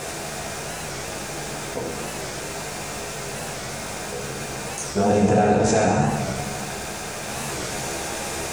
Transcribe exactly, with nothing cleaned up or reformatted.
No, literal, o sea,